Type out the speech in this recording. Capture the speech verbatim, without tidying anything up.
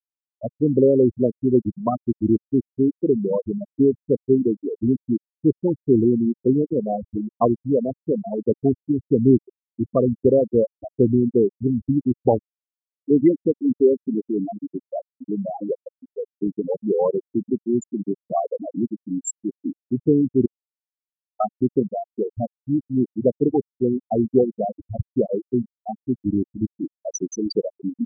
Assembleia Legislativa de Mato Grosso do Sul promove na terça-feira, dia vinte, sessão solene em homenagem ao Dia Nacional da Consciência Negra e para entrega da comenda Vendidos Bons. O evento acontece no plenário do Estado de Maia, a partir das dezenove horas, sobre o texto do Estado Maria do Cristo, e tem a sociedade ao racismo e da promoção à igualdade racial em Mato Grosso do Sul. A sessão será